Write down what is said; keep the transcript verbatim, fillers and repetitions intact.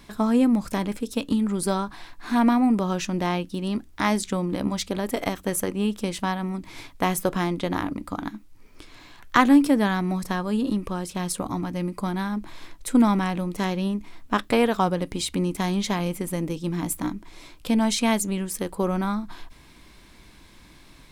های مختلفی که این روزا هممون باهاشون درگیریم، از جمله مشکلات اقتصادی کشورمون دست و پنجه نرم میکنم. الان که دارم محتوای این پادکست رو آماده میکنم، تو نامعلوم ترین و غیر قابل پیش بینی ترین شرایط زندگیم هستم که ناشی از ویروس کرونا